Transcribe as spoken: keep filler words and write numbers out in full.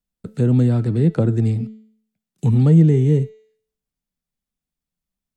பெருமையாகவே கருதினேன். உண்மையிலேயே